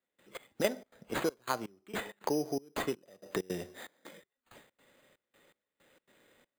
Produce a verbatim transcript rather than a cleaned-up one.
Men i stedet har vi jo dit gode hoved til at øh,